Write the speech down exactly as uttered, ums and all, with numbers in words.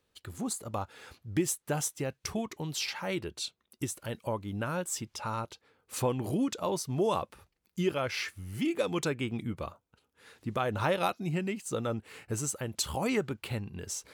gewusst, aber bis dass der Tod uns scheidet, ist ein Originalzitat von Ruth aus Moab, ihrer Schwiegermutter gegenüber. Die beiden heiraten hier nicht, sondern es ist ein Treuebekenntnis